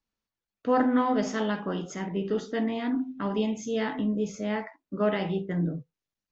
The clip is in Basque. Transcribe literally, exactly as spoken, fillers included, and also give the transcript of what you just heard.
Porno bezalako hitzak dituztenean, audientzia indizeak gora egiten du.